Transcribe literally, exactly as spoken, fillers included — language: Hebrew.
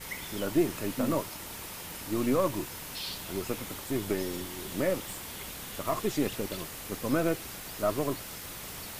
ילדים, קייטנות, יולי-אוגוסט. אני עושה את התקציב במרץ, שכחתי שיש קייטנות. זאת אומרת, לעבור על